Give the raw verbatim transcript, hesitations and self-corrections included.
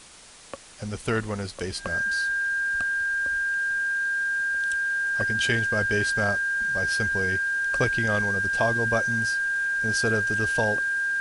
and the third one is base maps. I can change my base map by simply clicking on one of the toggle buttons. Instead of the default